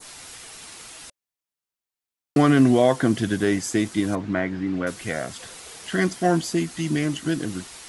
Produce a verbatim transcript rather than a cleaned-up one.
Everyone, and welcome to today's Safety and Health Magazine webcast. Transform safety management and